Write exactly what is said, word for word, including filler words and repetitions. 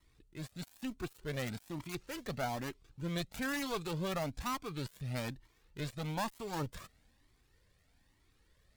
is the supraspinatus. So if you think about it, the material of the hood on top of his head is the muscle on top.